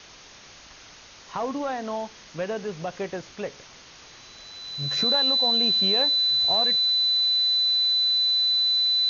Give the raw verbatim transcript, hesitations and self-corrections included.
How do I know whether this bucket is split? Should I look only here, or it